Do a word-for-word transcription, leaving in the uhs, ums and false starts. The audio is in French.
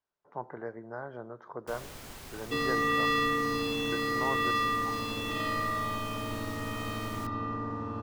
Part en pèlerinage à Notre-Dame de la Miséricorde le dimanche de septembre.